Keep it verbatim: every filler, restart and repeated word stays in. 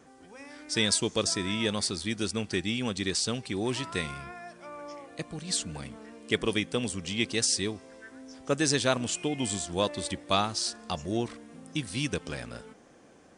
Sem a sua parceria, nossas vidas não teriam a direção que hoje têm. É por isso, mãe, que aproveitamos o dia que é seu, para desejarmos todos os votos de paz, amor e vida plena.